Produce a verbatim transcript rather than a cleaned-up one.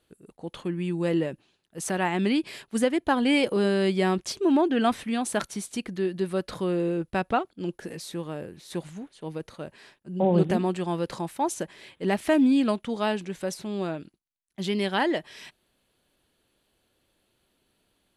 contre lui ou elle, Sarah Amri. Vous avez parlé euh, il y a un petit moment de l'influence artistique de, de votre euh, papa, donc sur, euh, sur vous, sur votre, oh, notamment oui. durant votre enfance, et la famille, l'entourage de façon euh, générale.